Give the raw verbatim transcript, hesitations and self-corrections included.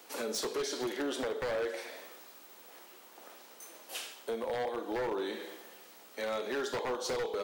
And so basically, here's my bike in all her glory, and here's the hard saddlebag.